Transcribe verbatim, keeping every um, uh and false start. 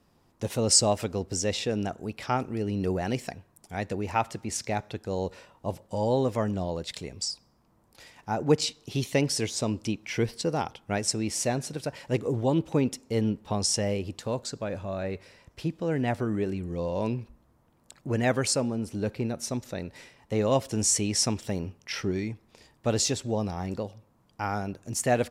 the philosophical position that we can't really know anything, right? That we have to be skeptical of all of our knowledge claims, uh, which he thinks there's some deep truth to that, right? So he's sensitive to, like at one point in Pensées, he talks about how people are never really wrong. Whenever someone's looking at something, they often see something true, but it's just one angle. And instead of